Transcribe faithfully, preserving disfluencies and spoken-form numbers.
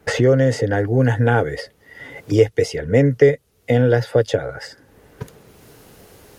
en algunas naves y especialmente en las fachadas.